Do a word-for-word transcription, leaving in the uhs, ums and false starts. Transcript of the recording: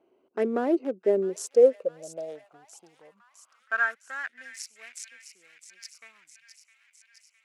I might have been mistaken, the maid repeated, but I thought Miss Westerfield was closed.